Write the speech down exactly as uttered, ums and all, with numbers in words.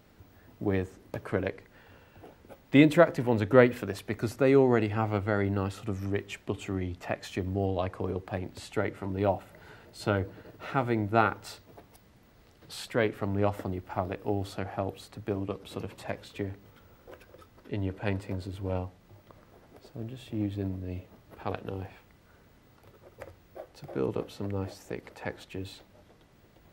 with acrylic. The interactive ones are great for this because they already have a very nice sort of rich buttery texture, more like oil paint straight from the off. So having that straight from the off on your palette also helps to build up sort of texture in your paintings as well. So I'm just using the palette knife to build up some nice thick textures